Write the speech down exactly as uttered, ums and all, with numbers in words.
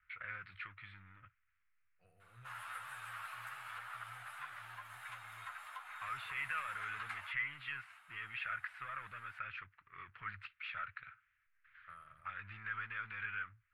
Evet, çok üzünlü. O, o Abi şey de var öyle değil mi? Changes diye bir şarkısı var. O da mesela çok e, politik bir şarkı. Ha. Hani dinlemeni öneririm.